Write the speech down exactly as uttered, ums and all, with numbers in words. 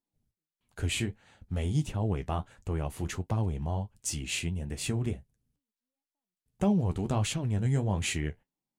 可是每一条尾巴都要付出八尾猫几十年的修炼。当我读到少年的愿望时，